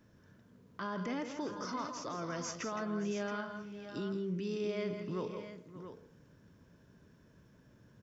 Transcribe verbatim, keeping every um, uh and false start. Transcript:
Are there food courts or restaurants near Imbiah Road?